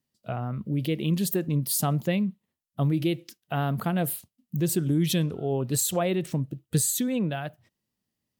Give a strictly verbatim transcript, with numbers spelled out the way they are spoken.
um, we get interested in something and we get um, kind of disillusioned or dissuaded from p- pursuing that